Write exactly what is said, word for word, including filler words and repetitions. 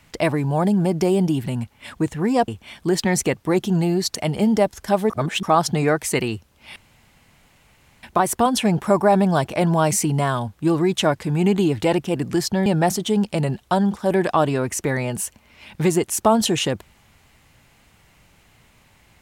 Every morning, midday, and evening. With three up, listeners get breaking news and in-depth coverage across New York City. By sponsoring programming like N Y C Now, you'll reach our community of dedicated listeners and messaging in an uncluttered audio experience. Visit sponsorship